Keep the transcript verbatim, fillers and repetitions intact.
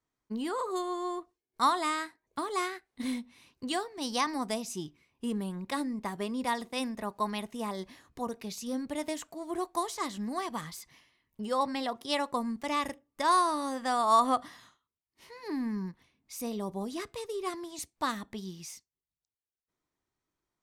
¡Yujú! Hola, hola. Yo me llamo Desi y me encanta venir al centro comercial porque siempre descubro cosas nuevas. Yo me lo quiero comprar todo. Hmm, se lo voy a pedir a mis papis.